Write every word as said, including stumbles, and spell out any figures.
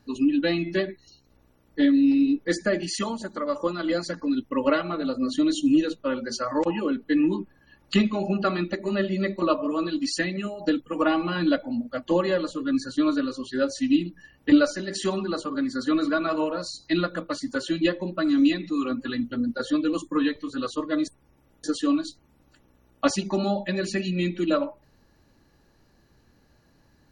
dos mil veinte. En esta edición se trabajó en alianza con el Programa de las Naciones Unidas para el Desarrollo, el P N U D, quien conjuntamente con el I N E colaboró en el diseño del programa, en la convocatoria de las organizaciones de la sociedad civil, en la selección de las organizaciones ganadoras, en la capacitación y acompañamiento durante la implementación de los proyectos de las organizaciones, así como en el seguimiento y la